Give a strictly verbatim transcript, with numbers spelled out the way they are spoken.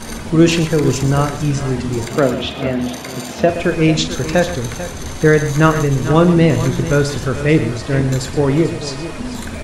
Urushinka was not easily to be approached, and, except her aged protector, there had not been one man who could boast of her favors during those four years.